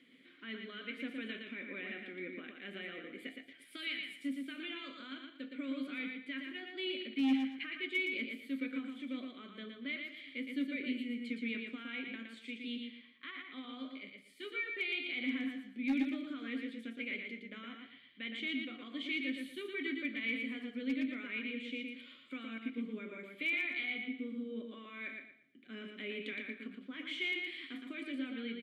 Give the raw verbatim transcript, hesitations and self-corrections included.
I love except for that part where I have to reapply, as I already said. So yes, to sum it all up, the pros are definitely the packaging. It's super comfortable on the lips. It's super easy to reapply, not streaky at all. It's super opaque and it has beautiful colors, which is something I did not mention, but all the shades are super duper nice. It has a really good variety of shades for people who are more fair and people who are of a darker complexion. Of course, there's not really